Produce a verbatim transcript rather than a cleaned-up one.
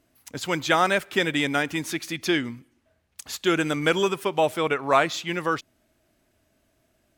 It's when John F. Kennedy in nineteen sixty-two stood in the middle of the football field at Rice University